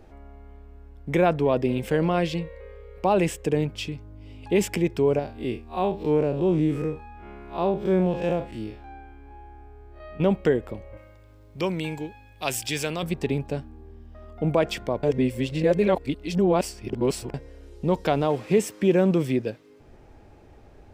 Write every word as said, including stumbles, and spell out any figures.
Graduada em enfermagem, palestrante, escritora e autora do livro Autohemoterapia. Não percam, domingo, às dezenove e trinta, um bate-papo no canal Respirando Vida.